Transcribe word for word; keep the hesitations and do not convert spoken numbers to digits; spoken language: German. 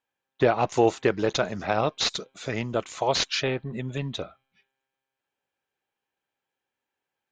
Der Abwurf der Blätter im Herbst verhindert Frostschäden im Winter.